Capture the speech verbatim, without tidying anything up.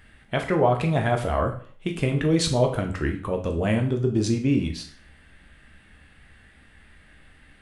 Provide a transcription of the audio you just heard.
After walking a half hour, he came to a small country called the Land of the Busy Bees.